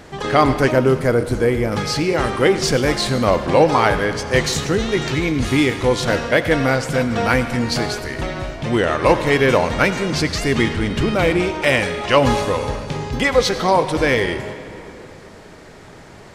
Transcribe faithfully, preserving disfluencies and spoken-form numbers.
Come take a look at it today and see our great selection of low-mileage, extremely clean vehicles at Beck and Masten nineteen sixty. We are located on nineteen sixty between two ninety and Jones Road. Give us a call today.